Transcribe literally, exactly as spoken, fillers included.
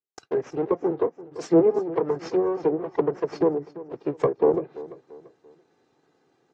El siguiente punto, recibimos información, seguimos conversaciones, aquí faltó más.